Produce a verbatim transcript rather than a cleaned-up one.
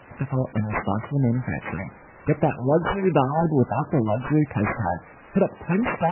ethical, and responsible manufacturing. Get that luxury vibe without the luxury price tag. Hit up Prince.